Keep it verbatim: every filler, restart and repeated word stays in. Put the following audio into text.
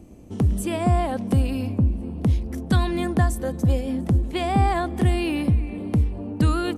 Где ты? Кто мне даст ответ? Ветры